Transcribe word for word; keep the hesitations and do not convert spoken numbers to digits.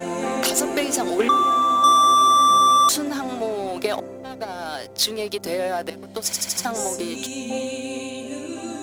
다섯 배 이상 올 순 항목의 얼마가 증액이 되어야 되고 또 세 항목이